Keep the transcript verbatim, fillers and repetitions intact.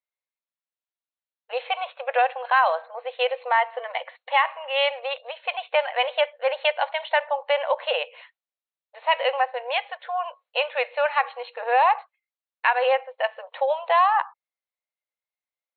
Wie finde ich die Bedeutung raus? Muss ich jedes Mal zu einem Experten gehen? Wie, wie finde ich denn, wenn ich jetzt, wenn ich jetzt auf dem Standpunkt bin, okay, das hat irgendwas mit mir zu tun, Intuition habe ich nicht gehört, aber jetzt ist das Symptom da.